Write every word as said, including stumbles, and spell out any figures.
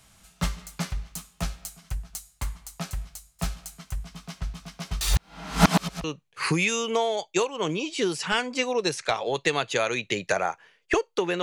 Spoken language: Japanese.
冬の夜のにじゅうさんじ頃ですか、大手町を歩いていたら、ひょっと上の